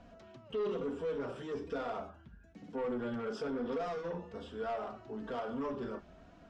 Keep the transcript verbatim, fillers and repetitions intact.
todo lo que fue la fiesta por el aniversario dorado, la ciudad ubicada al norte de la